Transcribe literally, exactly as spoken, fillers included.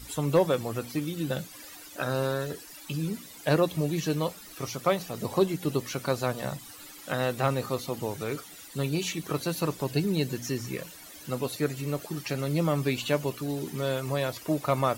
sądowe, może cywilne. I Erot mówi, że no, proszę Państwa, dochodzi tu do przekazania danych osobowych. No jeśli procesor podejmie decyzję, no bo stwierdzi, no kurczę, no nie mam wyjścia, bo tu moja spółka mat